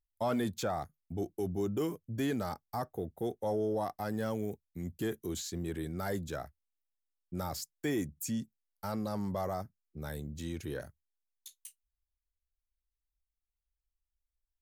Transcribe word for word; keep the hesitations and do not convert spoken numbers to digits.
Onitsha bụ obodo dị n'akụkụ ọwụwa anyanwụ nke osimiri Niger na steeti Anambra, Nigeria.